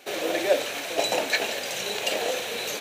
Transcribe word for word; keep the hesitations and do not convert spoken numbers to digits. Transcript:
Really good.